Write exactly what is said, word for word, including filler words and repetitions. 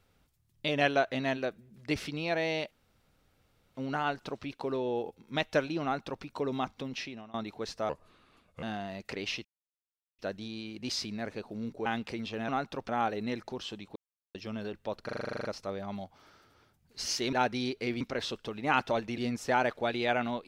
e nel, e nel definire un altro piccolo, mettere lì un altro piccolo mattoncino, no, di questa eh, crescita di, di Sinner, che comunque anche in generale un altro canale nel corso di questa stagione del podcast avevamo sembra di e sempre sottolineato, al di evidenziare quali erano